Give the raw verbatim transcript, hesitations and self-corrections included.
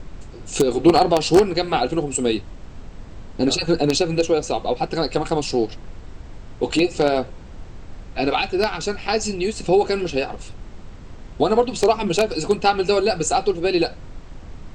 في غضون اربع شهور نجمع ألفين وخمسمية. انا شايف انا شايف ان ده شويه صعب، او حتى كمان خمس شهور. اوكي، ف انا بعت ده عشان حاسس ان يوسف هو كان مش هيعرف، وانا برضو بصراحه مش عارف اذا كنت هعمل ده ولا لا، بس قعدت اقول في بالي لا